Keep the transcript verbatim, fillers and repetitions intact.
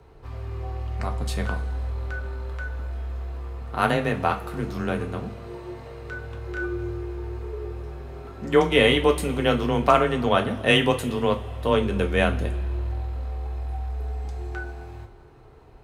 아까 제가 알엠의 마크를 눌러야 된다고? 여기 A 버튼 그냥 누르면 빠른 이동 아니야? A 버튼 눌러 떠있는데 왜 안 돼?